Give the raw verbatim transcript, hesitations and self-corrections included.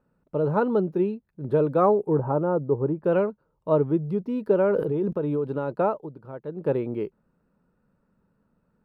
प्रधानमंत्री जलगांव उढ़ाना दोहरीकरण और विद्युतीकरण रेल परियोजना का उद्घाटन करेंगे।